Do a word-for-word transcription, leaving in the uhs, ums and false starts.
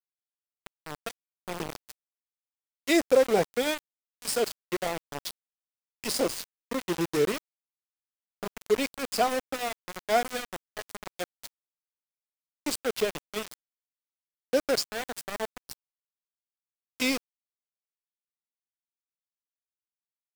И тръгнахме с и с други лидери. Покорихме цялата България. И спечелихме. Да става само. И